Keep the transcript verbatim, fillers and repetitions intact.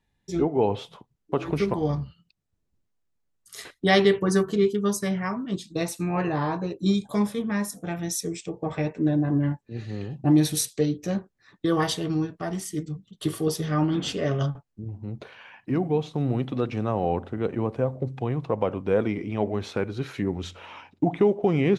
Eu gosto. Pode Muito continuar. boa. E aí depois eu queria que você realmente desse uma olhada e confirmasse para ver se eu estou correto, né, na minha, Uhum, na minha suspeita. Eu achei muito parecido, que fosse realmente ela. uhum. Eu gosto muito da Jenna Ortega, eu até acompanho o trabalho dela em em algumas séries e filmes. O que eu conheço